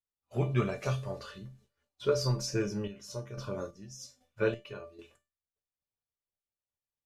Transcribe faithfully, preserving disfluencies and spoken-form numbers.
Route de la Carpenterie, soixante-seize mille cent quatre-vingt-dix Valliquerville